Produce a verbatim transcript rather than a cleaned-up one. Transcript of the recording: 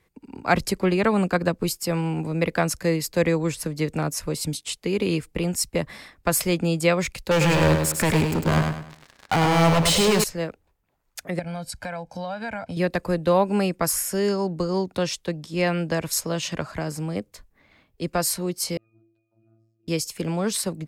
артикулировано, как, допустим, в американской истории ужасов девятнадцать восемьдесят четыре, и, в принципе, «Последние девушки» тоже скорее туда. А вообще, если вернуться к Кэрол Кловер, ее такой догмой и посыл был то, что гендер в слэшерах размыт, и, по сути, есть фильм ужасов,